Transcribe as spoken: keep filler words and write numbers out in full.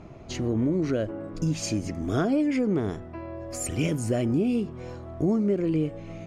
чего мужа и седьмая жена, вслед за ней умерли